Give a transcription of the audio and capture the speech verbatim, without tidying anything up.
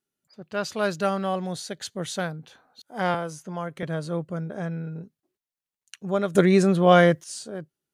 So Tesla is down almost six percent as the market has opened. And one of the reasons why it's it